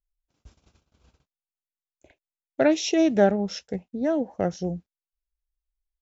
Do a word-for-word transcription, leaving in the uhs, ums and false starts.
Прощай, дорожка, я ухожу.